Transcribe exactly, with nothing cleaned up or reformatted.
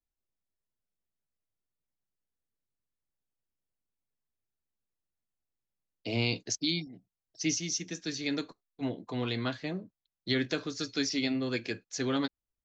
Eh, sí, sí, sí, sí te estoy siguiendo como, como la imagen y ahorita justo estoy siguiendo de que seguramente